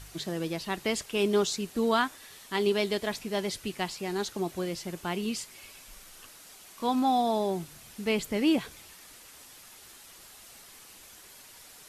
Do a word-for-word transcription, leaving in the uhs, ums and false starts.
Museo de Bellas Artes, que nos sitúa al nivel de otras ciudades picasianas como puede ser París. ¿Cómo ve este día?